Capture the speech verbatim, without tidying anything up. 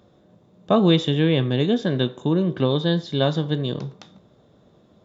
Parkway Surgery and Medical Centre Cooling Close and Silas Avenue